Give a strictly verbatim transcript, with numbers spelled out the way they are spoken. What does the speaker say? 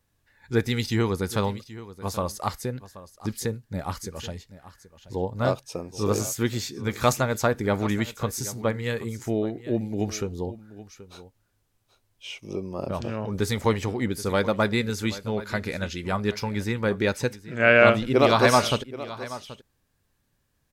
Seitdem ich die höre, seit zweitausend, was war das, achtzehn? siebzehn? Ne, achtzehn wahrscheinlich. So, ne? achtzehn, so, das ja. ist wirklich eine krass lange Zeit, Digga, wo die wirklich konsistent bei mir irgendwo oben rumschwimmen, so. Schwimmen einfach. Ja. Und deswegen freue ich mich auch übelst, weil da, bei denen ist wirklich nur kranke Energy. Wir haben die jetzt schon gesehen bei B A Z, ja, ja. Die in genau, ihrer Heimatstadt, in ihrer Heimatstadt